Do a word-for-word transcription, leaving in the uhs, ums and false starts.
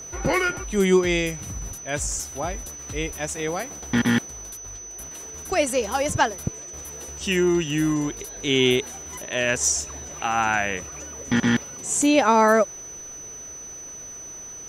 Q U A S Y A S A Y. Quasi, how you spell it? Q U A S I. C R